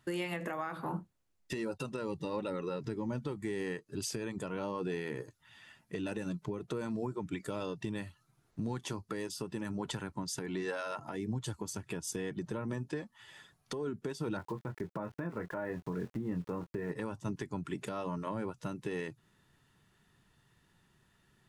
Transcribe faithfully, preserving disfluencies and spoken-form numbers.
día en el trabajo. Sí, bastante agotador, la verdad. Te comento que el ser encargado de el área en el puerto es muy complicado. Tienes mucho peso, tienes mucha responsabilidad, hay muchas cosas que hacer. Literalmente, todo el peso de las cosas que pasen recae sobre ti, entonces es bastante complicado, ¿no? Es bastante